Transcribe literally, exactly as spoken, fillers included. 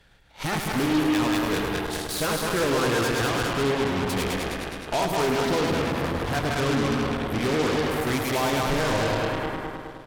Half-Moon Outfit, South Carolina's outdoor retailer, offering clothing from Patagonia, Dior, Free Fly Apparel,